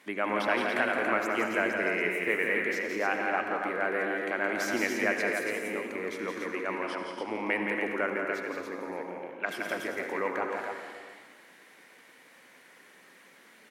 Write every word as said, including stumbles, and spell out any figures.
Digamos, hay cada vez más tiendas de C B D, que sería la propiedad del cannabis sin el T H C, ¿no? Que es lo que, digamos, comúnmente, popularmente se conoce como la sustancia que coloca